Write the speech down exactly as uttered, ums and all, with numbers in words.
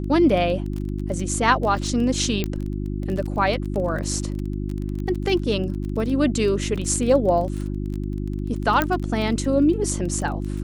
One day, as he sat watching the sheep in the quiet forest and thinking what he would do should he see a wolf, he thought of a plan to amuse himself.